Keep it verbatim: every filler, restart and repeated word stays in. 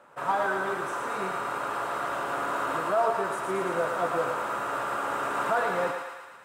The higher rate of speed, the relative speed of the, of the cutting edge,